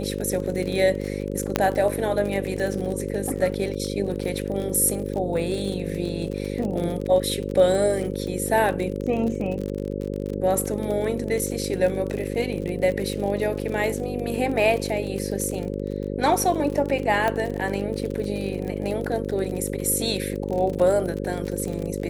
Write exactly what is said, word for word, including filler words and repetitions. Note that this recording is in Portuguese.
Tipo assim, eu poderia escutar até o final da minha vida as músicas daquele estilo, que é tipo um synthwave, um post-punk, sabe? Sim, sim. Gosto muito desse estilo, é o meu preferido. E Depeche Mode é o que mais me, me remete a isso, assim. Não sou muito apegada a nenhum tipo de... nenhum cantor em específico, ou banda tanto, assim, em específico.